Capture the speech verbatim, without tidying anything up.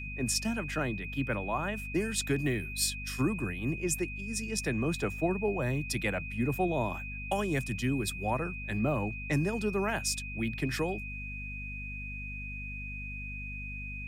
Instead of trying to keep it alive, there's good news. TruGreen is the easiest and most affordable way to get a beautiful lawn. All you have to do is water and mow, and they'll do the rest. Weed control,